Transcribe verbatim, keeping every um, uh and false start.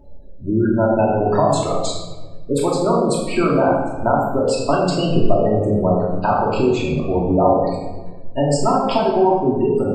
Weird mathematical constructs. It's what's known as pure math, math that's untainted by anything like application or reality. And it's not categorically different